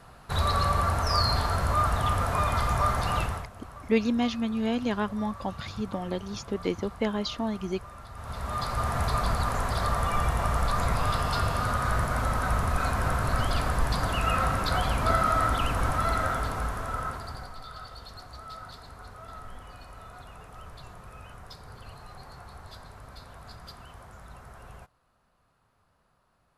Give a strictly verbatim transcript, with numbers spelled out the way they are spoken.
Le limage manuel est rarement compris dans la liste des opérations exécutées.